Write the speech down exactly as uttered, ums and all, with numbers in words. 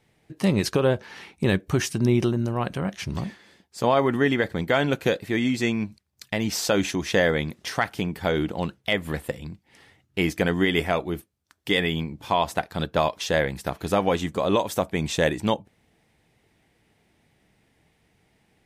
thing. It's got to, you know, push the needle in the right direction, right? So I would really recommend go and look at, if you're using any social sharing, tracking code on everything is going to really help with getting past that kind of dark sharing stuff, because otherwise you've got a lot of stuff being shared. It's not